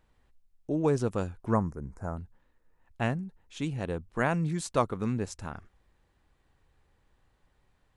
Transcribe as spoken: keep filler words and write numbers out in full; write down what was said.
always of a grumbling tone, and she had a brand new stock of them this time.